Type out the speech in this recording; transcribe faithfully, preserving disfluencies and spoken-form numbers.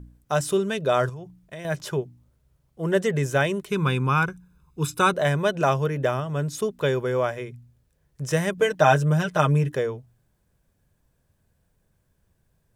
असुलु में ॻाढ़ो ऐं अछो, उन जे डिज़ाइन खे मइमार उस्ताद अहमद लाहोरी ॾांहुं मंसूब कयो वियो आहे, जंहिं पिणु ताजमहल तामीर कयो।